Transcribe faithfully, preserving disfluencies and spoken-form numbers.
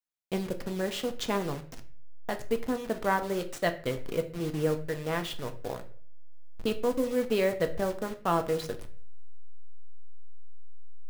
in the commercial channel has become the broadly accepted, if mediocre, national form. People who revere the Pilgrim Fathers of